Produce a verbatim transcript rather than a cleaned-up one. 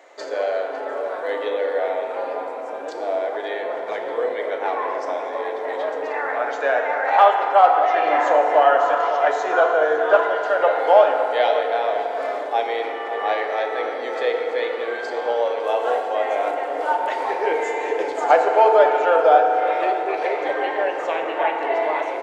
Just a regular, uh, uh, everyday, like grooming that happens on the education. I understand. How's the crowd been treating you so far? Since I see that they've definitely turned up the volume. Yeah, they have. I mean, I, I think you've taken fake news to a whole other level, but uh, it's, it's, I suppose I deserve that. Did you hear inside the back to his classes?